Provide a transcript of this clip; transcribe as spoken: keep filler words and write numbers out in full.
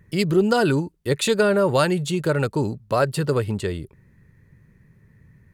ఈ బృందాలు యక్షగాన వాణిజ్యీకరణకు బాధ్యత వహించాయి.